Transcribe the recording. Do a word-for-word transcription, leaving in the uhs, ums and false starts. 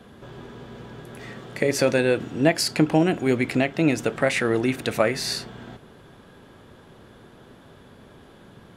Okay, so the next component we'll be connecting is the pressure relief device.